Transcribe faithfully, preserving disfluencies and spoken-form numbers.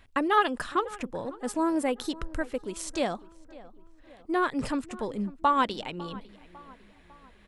I'm not uncomfortable as long as I keep perfectly still. Not uncomfortable in body, I mean.